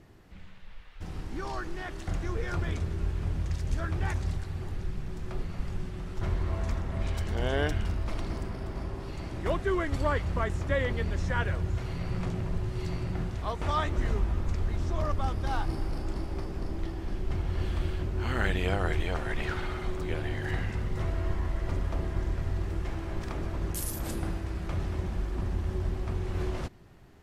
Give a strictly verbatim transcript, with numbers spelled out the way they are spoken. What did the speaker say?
You're next! You hear me? You're next! Okay. You're doing right by staying in the shadows. I'll find you. Be sure about that. Alrighty, alrighty, alrighty. What we got here?